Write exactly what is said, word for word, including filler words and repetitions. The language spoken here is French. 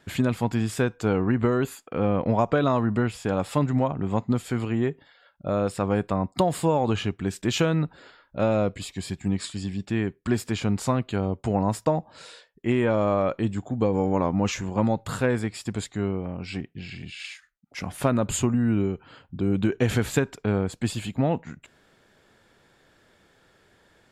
Final Fantasy sept euh, Rebirth. Euh, on rappelle, hein, Rebirth c'est à la fin du mois, le vingt-neuf février. Euh, ça va être un temps fort de chez PlayStation, euh, puisque c'est une exclusivité PlayStation cinq euh, pour l'instant. Et, euh, et du coup, bah voilà, moi je suis vraiment très excité parce que j'ai, j'ai, je suis un fan absolu de, de, de F F sept euh, spécifiquement.